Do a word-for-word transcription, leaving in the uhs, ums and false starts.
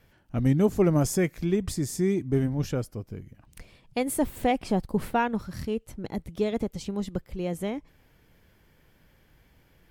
המינוף הוא למעשה כלי בסיסי במימוש האסטרטגיה. אין ספק שהתקופה הנוכחית מאתגרת את השימוש בכלי הזה.